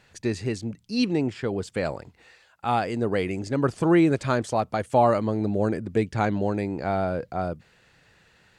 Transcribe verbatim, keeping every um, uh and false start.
His evening show was failing uh, in the ratings. Number three in the time slot by far among the morning, the big time morning uh, uh,